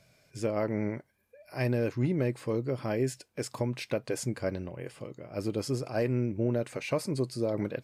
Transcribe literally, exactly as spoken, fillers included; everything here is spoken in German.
sagen, eine Remake-Folge heißt, es kommt stattdessen keine neue Folge. Also das ist einen Monat verschossen sozusagen mit